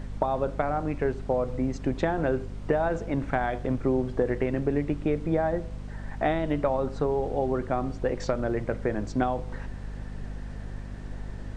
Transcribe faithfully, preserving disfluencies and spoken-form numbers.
power parameters for these two channels does in fact improves the retainability K P Is, and it also overcomes the external interference. Now